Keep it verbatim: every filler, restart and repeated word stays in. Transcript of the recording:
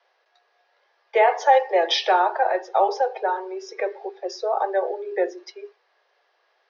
Derzeit lehrt Starke als außerplanmäßiger Professor an der Universität